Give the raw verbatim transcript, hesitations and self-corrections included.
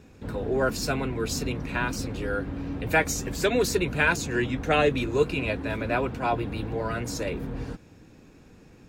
Or if someone were sitting passenger. In fact, if someone was sitting passenger, you'd probably be looking at them, and that would probably be more unsafe.